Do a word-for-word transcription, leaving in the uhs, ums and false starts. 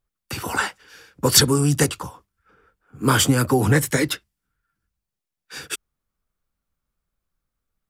Ty vole, potřebuju jí teďko. Máš nějakou hned teď?